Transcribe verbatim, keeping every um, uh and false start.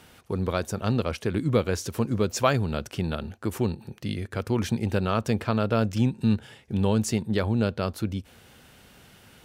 wurden bereits an anderer Stelle Überreste von über zweihundert Kindern gefunden. Die katholischen Internate in Kanada dienten im neunzehnten Jahrhundert dazu, die